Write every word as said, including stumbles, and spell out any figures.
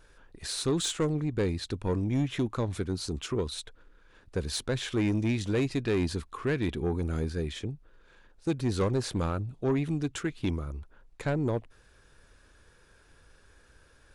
is so strongly based upon mutual confidence and trust that especially in these later days of credit organization, the dishonest man or even the tricky man cannot